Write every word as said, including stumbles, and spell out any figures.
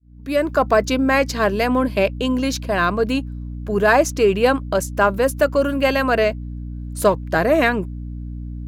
European कपाची match हारले म्हूण हे English खेळांमदीं पुराय स्टेडियम अस्ताव्यस्त करून गेले मरे. सोबता रे हेंक.